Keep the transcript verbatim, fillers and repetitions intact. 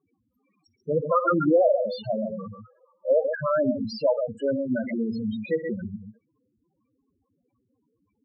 There probably was, however, all kinds of self-fulfilling mechanisms kicking.